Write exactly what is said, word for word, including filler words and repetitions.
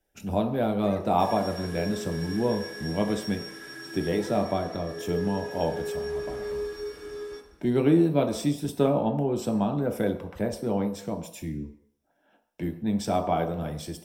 Håndværkere, der arbejder blandt andet som murer, murarbejdsmænd, stilladsarbejdere, tømrere og betonarbejdere. Byggeriet var det sidste større område, som manglede at falde på plads ved overenskomst tyve. Bygningsarbejderne har insisteret